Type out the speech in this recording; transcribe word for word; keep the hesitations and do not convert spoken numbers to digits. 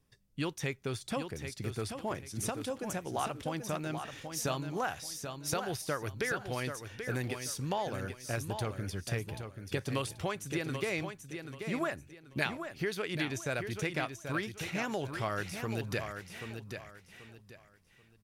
you'll take those tokens take to get those, those points. And some those tokens points. have a lot of points on them, points some, on them less. some less. Some will start with bigger points with bigger and then get smaller get as the tokens are taken. Tokens get the most points at the end of the game, you win. Now, here's what you do to set up. You take out three camel cards from the deck.